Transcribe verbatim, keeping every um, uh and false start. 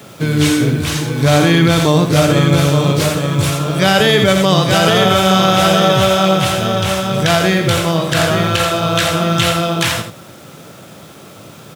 غریب مادرم غریب مادرم غریب مادرم